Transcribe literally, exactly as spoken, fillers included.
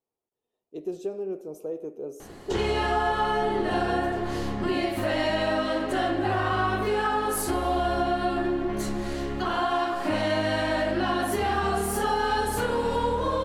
It is generally translated as